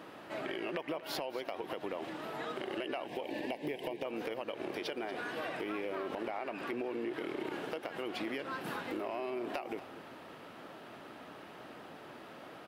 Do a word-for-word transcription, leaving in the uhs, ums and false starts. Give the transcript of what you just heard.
nó độc lập so với cả Hội Khỏe Phù Đồng. Lãnh đạo quận đặc biệt quan tâm tới hoạt động thể chất này, vì bóng đá là một cái môn như tất cả các đồng chí biết, nó tạo được